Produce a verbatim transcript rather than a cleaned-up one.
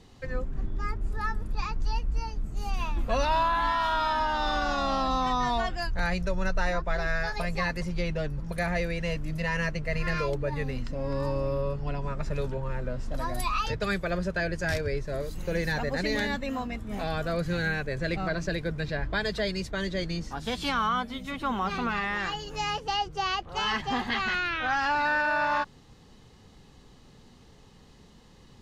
Ah, hinto muna tayo para pakinggan natin si Jadon. Magka-highway na yun. Yung dinaan natin kanina, looban yun eh. So, walang mga kasalubong halos talaga. Ito ngayon, palabas na tayo ulit sa highway. So, tuloy natin. Tapusin ano muna natin yung moment niya. Oo, tapusin muna natin. Sa likod, parang sa likod na siya. Paano Chinese? Paano Chinese? Oh, xie xie ah, zhi zhi zhi mo shi me.